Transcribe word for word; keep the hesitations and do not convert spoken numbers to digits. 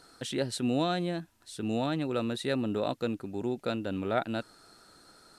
Syiah semuanya, semuanya ulama Syiah mendoakan keburukan dan melaknat